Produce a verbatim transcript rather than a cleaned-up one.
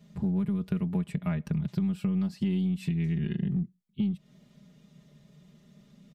обговорювати робочі айтеми, тому що у нас є інші, інші